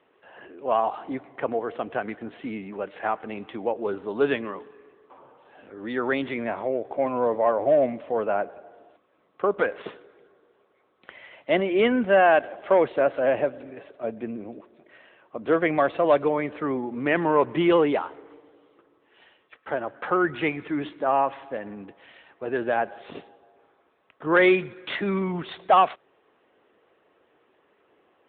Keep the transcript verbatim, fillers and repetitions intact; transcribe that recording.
well, you can come over sometime, you can see what's happening to what was the living room. Rearranging the whole corner of our home for that purpose. And in that process, I have I've been observing Marcella going through memorabilia, kind of purging through stuff, and whether that's grade two stuff